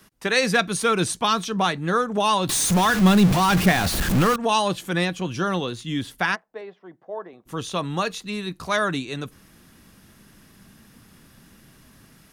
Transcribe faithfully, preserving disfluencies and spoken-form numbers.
Today's episode is sponsored by NerdWallet's Smart Money Podcast. NerdWallet's financial journalists use fact-based reporting for some much-needed clarity in the